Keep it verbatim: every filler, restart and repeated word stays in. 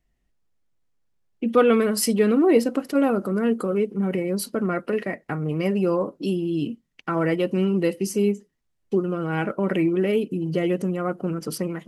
Y por lo menos si yo no me hubiese puesto la vacuna del COVID, me habría ido súper mal porque a mí me dio y ahora yo tengo un déficit pulmonar horrible y ya yo tenía vacuna, entonces